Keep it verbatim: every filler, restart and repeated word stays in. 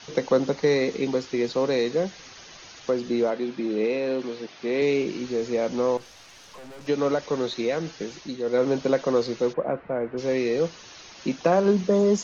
Te cuento que investigué sobre ella, pues vi varios videos, no sé qué, y yo decía, no, ¿cómo yo no la conocía antes? Y yo realmente la conocí fue a través de ese video. Y tal vez